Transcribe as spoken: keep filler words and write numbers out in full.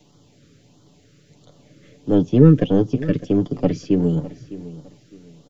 найти в интернете картинки красивые